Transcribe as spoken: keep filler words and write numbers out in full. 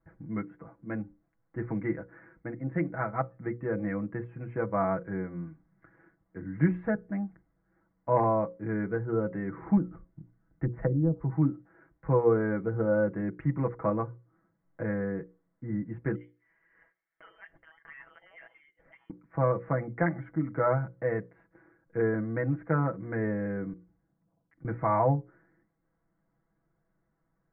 mønster, men det fungerer. Men en ting, der er ret vigtigt at nævne, det synes jeg var øh, lyssætning og øh, hvad hedder det, hud, detaljer på hud på øh, hvad hedder det, people of color øh, i, i spil. For, for en gang skyld gør, at øh, mennesker med, med farve